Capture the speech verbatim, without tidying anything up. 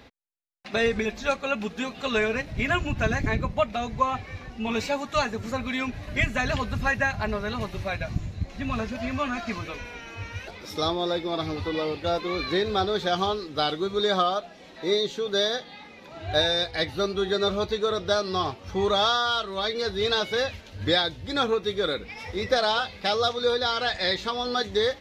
बेलेक्ट्रिकले बुद्धिकले इना मुताले कांको बड दग मलेशिया फुतो आज फुसार गुरियम इन जाइले हद फायदा आ न जाइले हद फायदा जी मलेशिया टीम ना की बुझल अस्सलाम वालेकुम व रहमतुल्लाहि व बरकातहू जिन मानुष এখন জারগুই বলি হত এই সুদে একজন দুজনের হতি করে দেন না পুরা রোহিঙ্গা জিন আছে ব্যাগিনের হতি করে ইতারা খেলা বলি হইলে আর এই সময়ের মধ্যে